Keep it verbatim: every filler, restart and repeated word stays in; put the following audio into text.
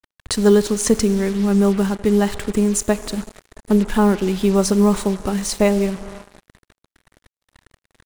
to the little sitting room where Milburgh had been left with the inspector, and apparently he was unruffled by his failure.